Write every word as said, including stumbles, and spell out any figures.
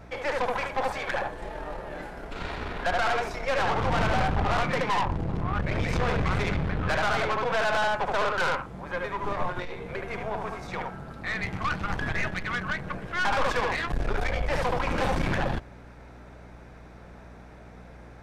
était son fric possible. L'appareil signale un retour à la base pour ravitaillement. Munition épuisée. L'appareil retourne à la base pour faire le plein. Vous avez vos coordonnées. Mettez-vous en position. Attention, nos unités sont prises pour cible.